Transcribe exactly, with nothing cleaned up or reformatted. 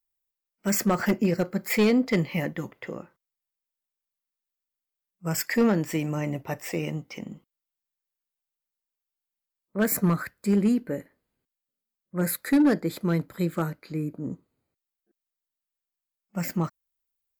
Was machen Ihre Patienten, Herr Doktor? Was kümmern Sie, meine Patientin? Was macht die Liebe? Was kümmert dich mein Privatleben? Was macht